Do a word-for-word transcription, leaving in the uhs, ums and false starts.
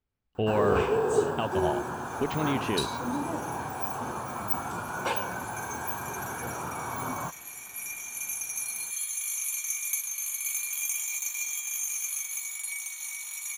or alcohol? Which one do you choose?